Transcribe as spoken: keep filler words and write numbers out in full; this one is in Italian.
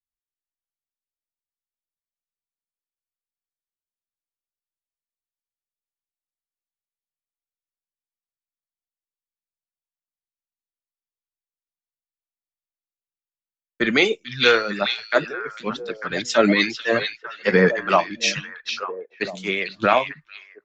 Per me il l'attaccante più forte potenzialmente è Ve è Vlahovic, perché Vlah